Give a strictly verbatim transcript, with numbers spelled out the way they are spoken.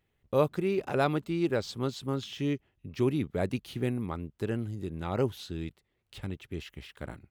ٲخری علامتی رسمَس منٛز چھِ جوڑی ویدک ہِوین منترن ہٕنٛدِ نعرَو سۭتۍ کھٮ۪نٕچ پیشکش کران۔